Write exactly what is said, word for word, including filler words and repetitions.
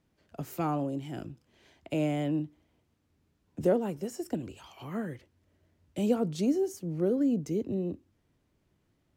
of following him. And they're like, this is going to be hard. And y'all, Jesus really didn't